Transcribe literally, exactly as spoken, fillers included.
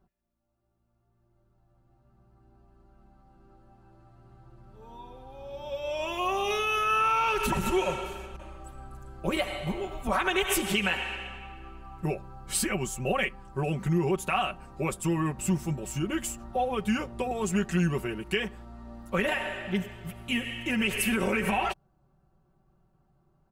Oh ja, wo, wo haben wir jetzt hingekommen? Ja, servus, Manni. Lang genug hat's da. Heißt zwar, ich besuchen passiert nichts, aber dir, da war es wirklich überfällig, gell? Alter, ihr, ihr möcht's wieder alle fahren?